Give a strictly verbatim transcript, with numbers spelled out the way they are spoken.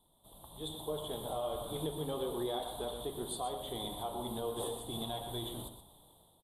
Just a question, uh, even if we know that it reacts to that particular side chain, how do we know that it's the inactivation